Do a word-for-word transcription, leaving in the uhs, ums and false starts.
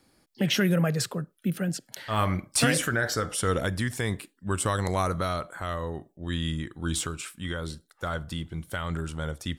make sure you go to my Discord, be friends. Um, tease right. for next episode. I do think we're talking a lot about how we research. You guys dive deep in founders of N F T